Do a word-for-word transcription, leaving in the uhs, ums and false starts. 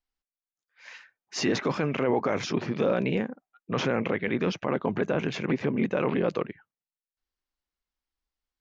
Si escogen revocar su ciudadanía, no serán requeridos para completar el servicio militar obligatorio.